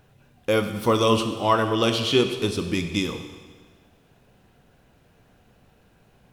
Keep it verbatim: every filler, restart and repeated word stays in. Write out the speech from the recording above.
If, for those who aren't in relationships, it's a big deal.